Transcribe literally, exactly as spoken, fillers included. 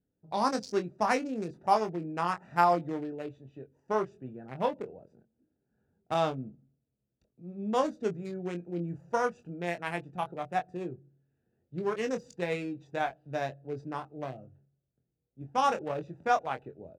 honestly, fighting is probably not how your relationship first began. I hope it wasn't. Um, most of you, when, when you first met, and I had to talk about that too, you were in a stage that, that was not love. You thought it was. You felt like it was.